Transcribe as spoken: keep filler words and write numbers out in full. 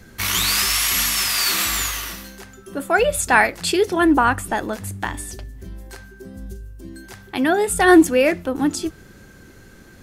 Before you start, choose one box that looks best. I know this sounds weird, but once you